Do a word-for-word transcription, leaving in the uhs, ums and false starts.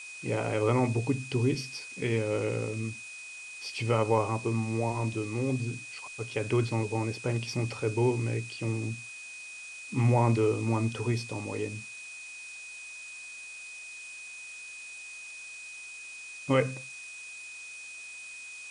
Il y a vraiment beaucoup de touristes et hem, si tu veux avoir un peu moins de monde, je crois qu'il y a d'autres endroits en Espagne qui sont très beaux, mais qui ont moins de moins de touristes en moyenne. Ouais.